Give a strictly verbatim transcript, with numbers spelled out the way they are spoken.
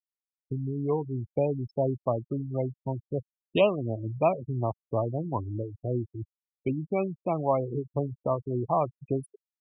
in New York is fairly safe by Green Race Monster. Yelling at him, that's enough, right? I don't want to make cases. But you can understand why it hits home stars really hard, because